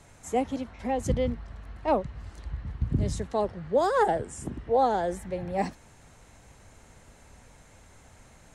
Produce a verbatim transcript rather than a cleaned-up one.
executive president. Oh, Mister Falk was, was being, yeah.